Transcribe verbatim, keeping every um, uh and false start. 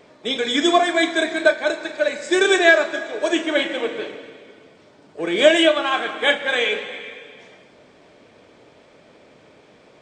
நீங்கள் இதுவரை வைத்திருக்கின்ற கருத்துக்களை சிறிது நேரத்துக்கு ஒதுக்கி வைத்துவிட்டு ஒரு எளியவனாக கேட்கிறேன்.